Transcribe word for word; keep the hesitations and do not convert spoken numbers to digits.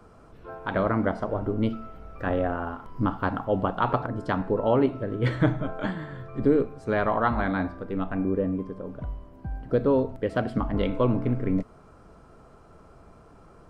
Ada orang berasa, waduh nih kayak makan obat apa kan dicampur oli kali ya. Itu selera orang lain-lain, seperti makan durian gitu tau gak. Juga tuh biasa habis makan jengkol mungkin keringat.